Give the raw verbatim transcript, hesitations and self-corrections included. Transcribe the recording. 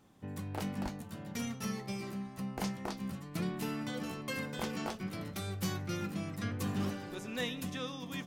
There's an angel we've